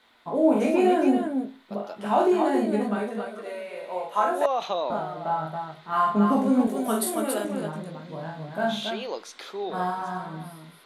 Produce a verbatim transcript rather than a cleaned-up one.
오 얘기는, 얘기는 맞다. 가우디는 이름 많이 들었는데 어 발음 나나 아 그럼 그분은 건축물 같은 게 많은 거야? She looks cool. 아.